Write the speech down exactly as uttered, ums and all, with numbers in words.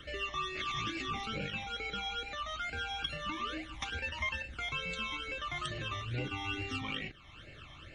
Nope, this way.